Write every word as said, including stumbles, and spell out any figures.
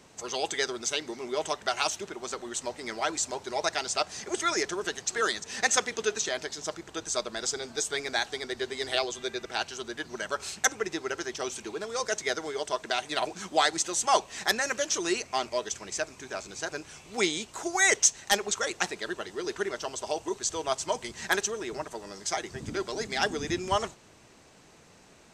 for us all together in the same room, and we all talked about how stupid it was that we were smoking and why we smoked and all that kind of stuff. It was really a terrific experience. And some people did the Chantix, and some people did this other medicine, and this thing and that thing, and they did the inhalers, or they did the patches, or they did whatever. Everybody did whatever they chose to do, and then we all got together and we all talked about, you know, why we still smoke. And then eventually, on August twenty-seventh, two thousand seven, we quit. And it was great. I think everybody, really, pretty much almost the whole group is still not smoking, and it's really a wonderful and an exciting thing to do. Believe me, I really didn't want to